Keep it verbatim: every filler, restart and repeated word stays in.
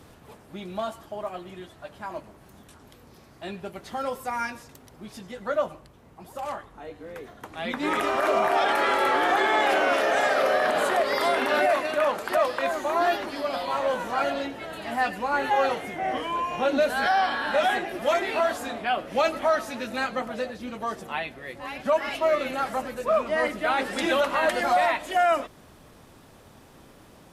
We must hold our leaders accountable. And the paternal signs, we should get rid of them. I'm sorry. I agree. I agree. Yo, yo, it's fine if you want to follow blindly and have blind loyalty. But listen, listen, one person, no. one person does not represent this university. I agree. Joe Paterno does not represent this university. Guys, we don't have the facts.